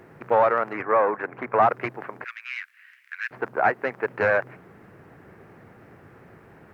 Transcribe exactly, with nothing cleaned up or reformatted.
keep order on these roads and keep a lot of people from coming in. And that's the, I think that uh,